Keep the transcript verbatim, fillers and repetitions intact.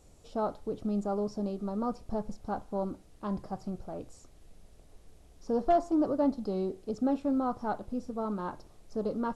shot, which means I'll also need my multi-purpose platform and cutting plates. So the first thing that we're going to do is measure and mark out a piece of our mat so that it matches